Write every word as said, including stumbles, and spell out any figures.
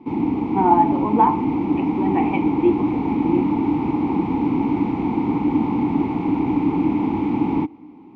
Uh, the last experience I had with it was actually